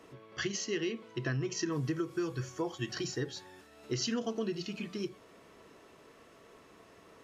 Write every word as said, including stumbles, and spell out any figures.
Prise serrée est un excellent développeur de force du triceps, et si l'on rencontre des difficultés